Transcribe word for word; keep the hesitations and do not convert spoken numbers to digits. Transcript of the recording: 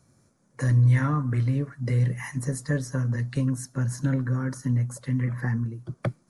The Nya believed their ancestors are the king's personal guards and extended family.